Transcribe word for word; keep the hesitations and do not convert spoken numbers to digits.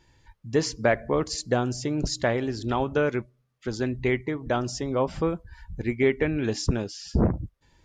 This backwards dancing style is now the representative dancing of reggaeton listeners.